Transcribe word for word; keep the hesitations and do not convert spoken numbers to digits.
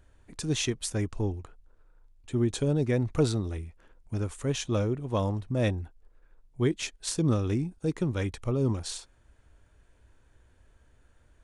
To the ships they pulled, to return again presently with a fresh load of armed men, which similarly they conveyed to Palomas.